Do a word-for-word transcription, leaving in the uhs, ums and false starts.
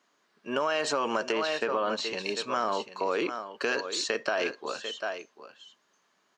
No és el mateix fer valencianisme a Alcoi que Setaigües.